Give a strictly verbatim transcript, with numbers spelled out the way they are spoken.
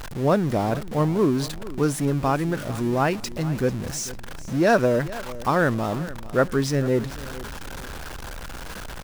One god, Ormuzd, was the embodiment of light and goodness. The other, Ahriman, represented